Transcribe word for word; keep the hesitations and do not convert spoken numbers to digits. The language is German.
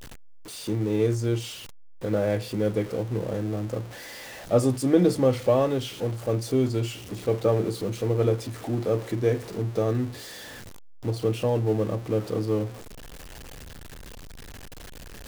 Chinesisch, naja, China deckt auch nur ein Land ab. Also zumindest mal Spanisch und Französisch. Ich glaube, damit ist man schon relativ gut abgedeckt und dann muss man schauen, wo man abbleibt. Also